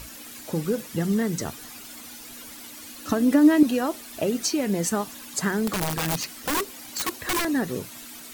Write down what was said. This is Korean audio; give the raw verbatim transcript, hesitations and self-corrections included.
고급 명란젓. 건강한 기업 에이치엠에서 장 건강식품 속 편한 하루,